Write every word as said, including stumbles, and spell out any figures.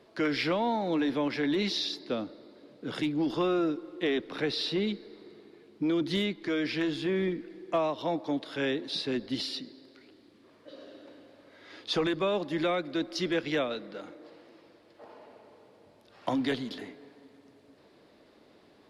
que Jean l'évangéliste, rigoureux et précis, nous dit que Jésus a rencontré ses disciples. Sur les bords du lac de Tibériade, en Galilée.